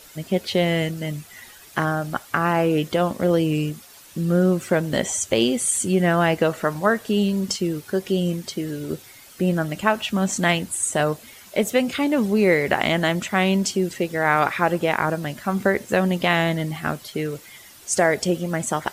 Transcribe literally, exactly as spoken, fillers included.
the kitchen, and um, I don't really move from this space. You know, I go from working to cooking to being on the couch most nights. So it's been kind of weird, and I'm trying to figure out how to get out of my comfort zone again and how to start taking myself